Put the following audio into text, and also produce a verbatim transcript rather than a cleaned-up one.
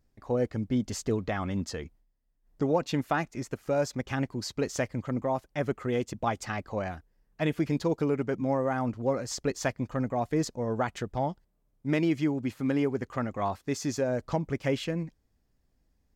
Hoyer can be distilled down into. The watch, in fact, is the first mechanical split-second chronograph ever created by Tag Heuer. And if we can talk a little bit more around what a split-second chronograph is, or a rattrapant, many of you will be familiar with a chronograph. This is a complication